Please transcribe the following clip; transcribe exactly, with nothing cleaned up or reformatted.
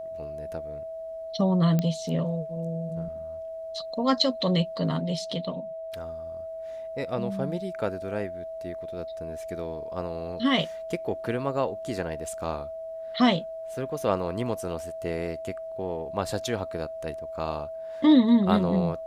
もんね、多分。そうなんですよ。あそこがちょっとネックなんですけど。ーあー。え、あの、ファうん、ミリーカーでドライブっていうことだったんですけど、あの、はい、結構車が大きいじゃないですか。はい。それこそあの荷物乗せて結構、まあ車中泊だったりとか、うんうんうんうん。あの